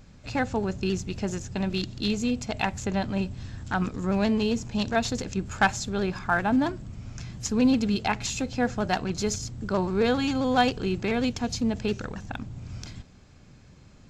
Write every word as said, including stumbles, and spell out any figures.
Careful with these because it's going to be easy to accidentally um, ruin these paintbrushes if you press really hard on them. So we need to be extra careful that we just go really lightly, barely touching the paper with them.